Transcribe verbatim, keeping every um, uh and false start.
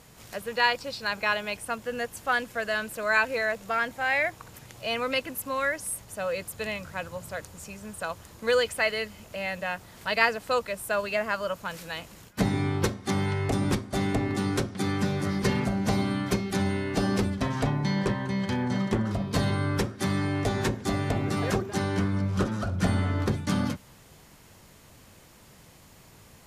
As their dietitian, I've got to make something that's fun for them, so we're out here at the bonfire and we're making s'mores. So it's been an incredible start to the season, so I'm really excited, and uh, my guys are focused, so we gotta have a little fun tonight.